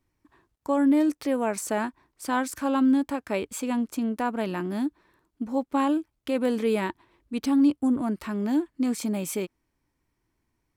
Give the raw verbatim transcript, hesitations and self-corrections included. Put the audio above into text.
Kernel ट्रेवार्सआ charge खालामनो थाखाय सिगांथिं दाब्रायलाङो, भ'पाल केभेलरिआ बिथांनि उन उन थांनो नेवसिनायसै।